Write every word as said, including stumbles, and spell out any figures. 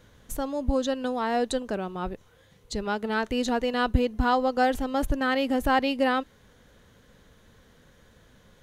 સમૂહ ભોજનનું આયોજન કરવામાં આવ્યું, જેમાં જ્ઞાતિ જાતિના ભેદભાવ વગર સમસ્ત નારી ઘસારી ગ્રામ